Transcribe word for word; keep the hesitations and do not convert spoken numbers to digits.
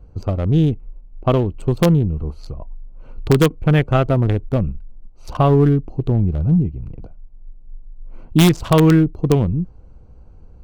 그 사람이 바로 조선인으로서 도적편에 가담을 했던 사울포동이라는 얘기입니다. 이 사울포동은